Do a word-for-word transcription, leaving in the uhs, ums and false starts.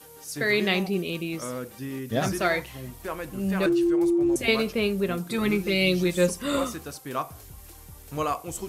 It's very nineteen eighties. Uh, des, des I'm sorry. No, say anything, we don't do anything, we just... cet aspect-là. Voilà, on se retrouve